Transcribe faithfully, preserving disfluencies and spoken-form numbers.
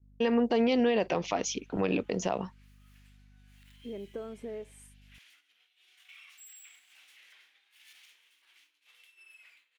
la montaña no era tan fácil como él lo pensaba. Y entonces...